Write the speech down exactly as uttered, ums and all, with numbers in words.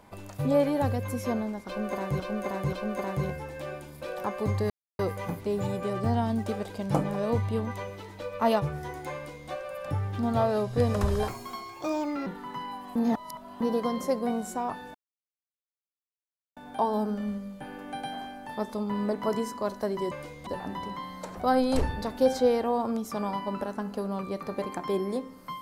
Ieri ragazzi sono andata a comprarli, a comprarli, a comprarli appunto dei deodoranti perché non ne avevo più. Aia, non avevo più nulla. E di conseguenza ho fatto un bel po' di scorta di deodoranti. Poi, già che c'ero, mi sono comprata anche un olietto per i capelli